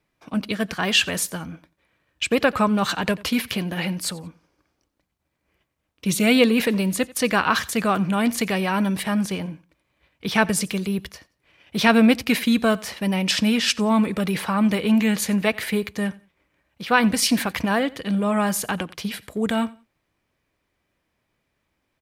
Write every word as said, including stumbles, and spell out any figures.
und ihre drei Schwestern. Später kommen noch Adoptivkinder hinzu. Die Serie lief in den siebziger, achtziger und neunziger Jahren im Fernsehen. Ich habe sie geliebt. Ich habe mitgefiebert, wenn ein Schneesturm über die Farm der Ingalls hinwegfegte. Ich war ein bisschen verknallt in Lauras Adoptivbruder.